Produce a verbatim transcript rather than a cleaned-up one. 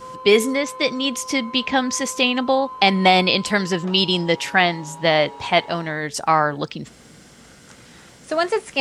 business that needs to become sustainable, and then in terms of meeting the trends that pet owners are looking for. So once it's